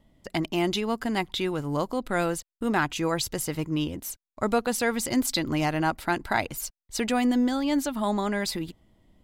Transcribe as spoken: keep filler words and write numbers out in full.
And Angie will connect you with local pros who match your specific needs. Or book a service instantly at an upfront price. So join the millions of homeowners who